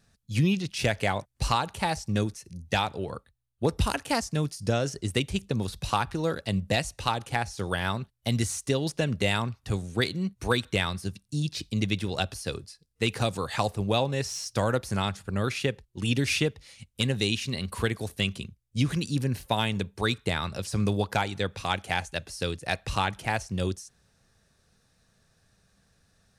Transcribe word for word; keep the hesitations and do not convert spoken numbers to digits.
you need to check out podcast notes dot org. What Podcast Notes does is they take the most popular and best podcasts around and distills them down to written breakdowns of each individual episodes. They cover health and wellness, startups and entrepreneurship, leadership, innovation, and critical thinking. You can even find the breakdown of some of the What Got You There podcast episodes at podcast notes.